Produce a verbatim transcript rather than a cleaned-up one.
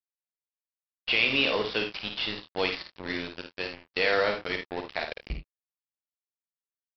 Jamie also teaches voice through the Vendera Vocal Academy.